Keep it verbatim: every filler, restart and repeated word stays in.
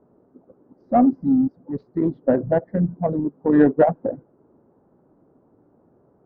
Some scenes were staged by veteran Hollywood choreographer.